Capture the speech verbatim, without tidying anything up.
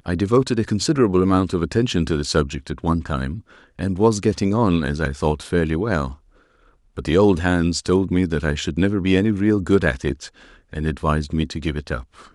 I devoted a considerable amount of attention to the subject at one time, and was getting on, as I thought, fairly well. But the old hands told me that I should never be any real good at it, and advised me to give it up.